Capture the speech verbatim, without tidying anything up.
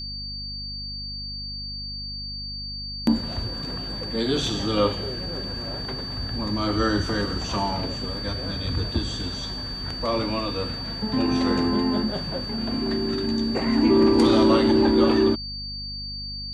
Okay, this is uh, one of my very favorite songs. I got many, but this is probably one of the most favorite. Well, I like it because of the